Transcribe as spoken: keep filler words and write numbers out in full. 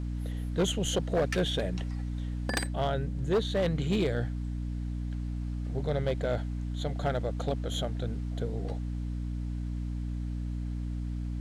This will support this end. On this end here, we're going to make a some kind of a clip or something to